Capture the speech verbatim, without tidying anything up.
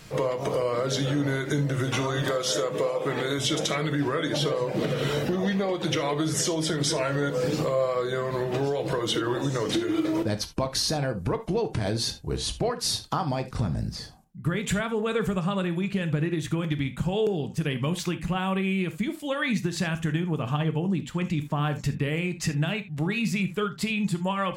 up uh, as a unit, individually, you got to step up, and it's just time to be ready. So we, we know what the job is. It's still the same assignment. Uh, you know, we're all pros here. We, we know what to do. That's Bucs center Brooke Lopez with sports. I'm Mike Clemens. Great travel weather for the holiday weekend, but it is going to be cold today. Mostly cloudy. A few flurries this afternoon with a high of only twenty-five today. Tonight, breezy thirteen. Tomorrow,